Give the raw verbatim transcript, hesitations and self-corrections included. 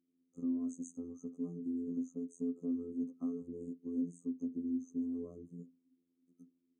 Правова система Шотландії лишається окремою від Англії, Уельсу та Північної Ірландії.